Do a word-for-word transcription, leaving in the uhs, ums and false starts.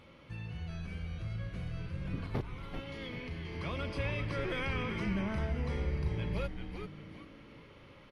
Gonna take her out tonight.